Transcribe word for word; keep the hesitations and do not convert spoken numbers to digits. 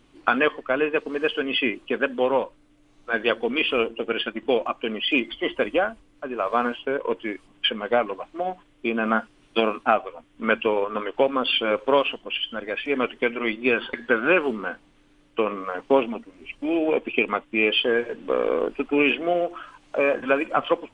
αν έχω καλές διακομιδές στο νησί και δεν μπορώ να διακομίσω το περιστατικό από το νησί στη στεριά, αντιλαμβάνεστε ότι σε μεγάλο βαθμό είναι ένα δώρον άδωρον. Με το νομικό μας πρόσωπο, στη συνεργασία με το Κέντρο Υγείας, εκπαιδεύουμε τον κόσμο του νησιού, επιχειρηματίες ε, του τουρισμού, ε, δηλαδή ανθρώπους